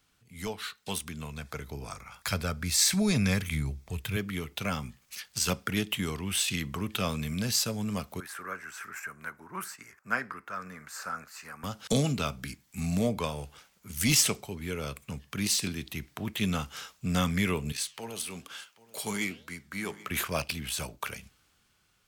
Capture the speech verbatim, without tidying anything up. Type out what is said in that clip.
još ozbiljno ne pregovara. Kada bi svu energiju potrebio Trump, zaprijetio Rusiji brutalnim, ne samo onima koji surađuju s Rusijom, nego Rusiji, najbrutalnijim sankcijama, onda bi mogao visoko vjerojatno prisiliti Putina na mirovni sporazum koji bi bio prihvatljiv za Ukrajinu.